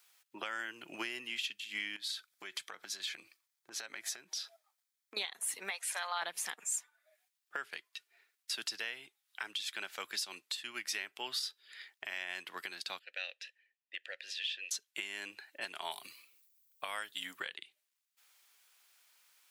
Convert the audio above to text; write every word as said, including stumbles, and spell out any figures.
learn when you should use which preposition. Does that make sense? Yes, it makes a lot of sense. Perfect. So today, I'm just going to focus on two examples, and we're going to talk about the prepositions in and on. Are you ready?